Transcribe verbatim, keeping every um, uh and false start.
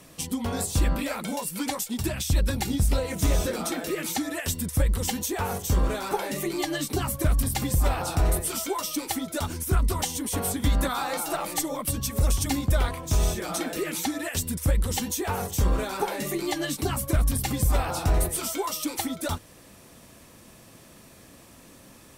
Dumny z siebie, a głos wyrośni też. Siedem dni zleje w jeden dzień pierwszy reszty twego życia. Powinieneś na straty spisać. Z przeszłością kwita, z radością się przywita. Staw czoła przeciwnościom i tak dzień pierwszy reszty twego życia. Powinieneś na straty spisać. Z przeszłością kwita.